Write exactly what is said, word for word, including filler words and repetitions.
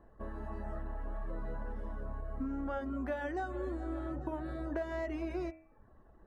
मंगलम पुंडरी।